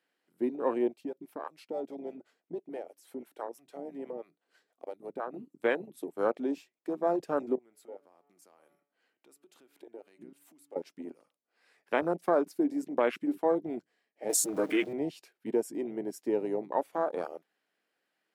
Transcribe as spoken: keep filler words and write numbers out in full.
gewinnorientierten Veranstaltungen mit mehr als fünftausend Teilnehmern. Aber nur dann, wenn, so wörtlich, Gewalthandlungen zu erwarten seien. Das betrifft in der Regel Fußballspiele. Rheinland-Pfalz will diesem Beispiel folgen, Hessen dagegen nicht, wie das Innenministerium auf H R